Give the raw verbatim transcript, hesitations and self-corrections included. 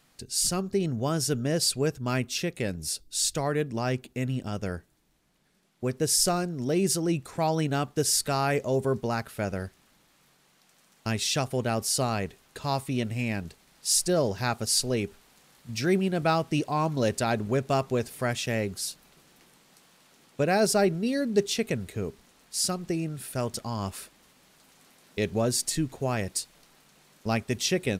Something was amiss with my chickens, started like any other. With the sun lazily crawling up the sky over Blackfeather. I shuffled outside, coffee in hand, still half asleep, dreaming about the omelet I'd whip up with fresh eggs. But as I neared the chicken coop, something felt off. It was too quiet, like the chickens